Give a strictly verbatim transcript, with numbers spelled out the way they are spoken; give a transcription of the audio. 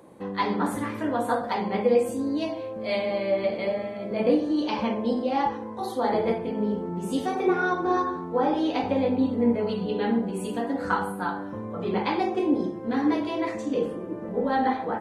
المسرح في الوسط المدرسي لديه أهمية قصوى لدى التلميذ بصفة عامة وللتلاميذ من ذوي الهمم بصفة خاصة. وبما أن التلميذ مهما كان اختلافه هو محور